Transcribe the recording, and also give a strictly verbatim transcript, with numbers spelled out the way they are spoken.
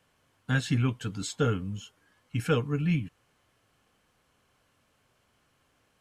As he looked at the stones, he felt relieved.